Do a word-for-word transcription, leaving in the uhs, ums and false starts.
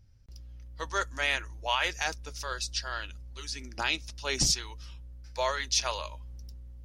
Herbert ran wide at the first turn, losing ninth place to Barrichello.